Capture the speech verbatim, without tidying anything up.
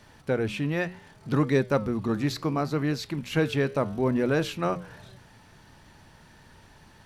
w Teresinie, drugi etap był w Grodzisku Mazowieckim, trzeci etap było Nieleszno.